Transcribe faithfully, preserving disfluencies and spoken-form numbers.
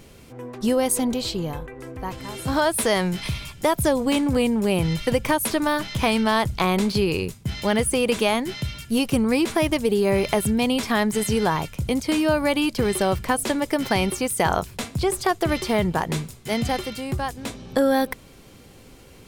U S Indicia. That awesome. That's a win-win-win for the customer, Kmart and you. Want to see it again? You can replay the video as many times as you like until you're ready to resolve customer complaints yourself. Just tap the return button, then tap the do button.